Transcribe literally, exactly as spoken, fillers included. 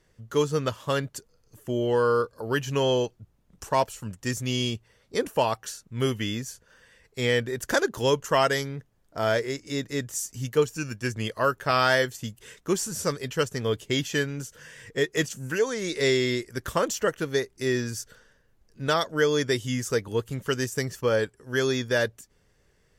goes on the hunt for original props from Disney and Fox movies, and it's kind of globetrotting. Uh, it, it it's he goes through the Disney archives. He goes to some interesting locations. It, it's really a the construct of it is not really that he's like looking for these things, but really that